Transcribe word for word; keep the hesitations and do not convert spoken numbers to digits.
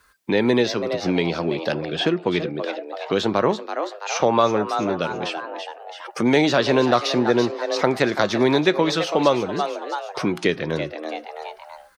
내면에서부터 분명히 하고 있다는 것을 보게 됩니다. 그것은 바로 소망을 품는다는 것입니다. 분명히 자신은 낙심되는 상태를 가지고 있는데 거기서 소망을 품게 되는